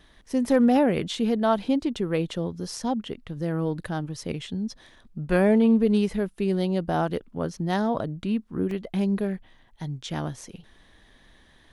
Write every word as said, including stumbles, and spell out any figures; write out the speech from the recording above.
Since her marriage, she had not hinted to Rachel the subject of their old conversations. Burning beneath her feeling about it was now a deep-rooted anger and jealousy.